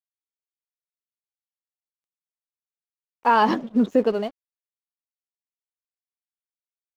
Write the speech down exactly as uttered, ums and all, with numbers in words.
ああ、そういうことね。